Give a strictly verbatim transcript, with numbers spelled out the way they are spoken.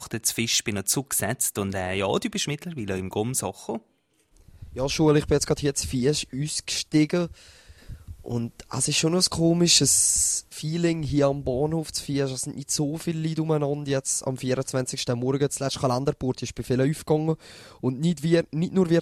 das Fisch bin noch zugesetzt und äh, ja, du bist mittlerweile im Gomsocho. Ja, Schule, ich bin jetzt gerade hier zu Fies ausgestiegen und es ist schon ein komisches Feeling hier am Bahnhof zu Fies. Es sind nicht so viele Leute umeinander jetzt am vierundzwanzigsten Morgen. Das letzte Kalenderbord ist bei vielen aufgegangen und nicht, wie, nicht nur wird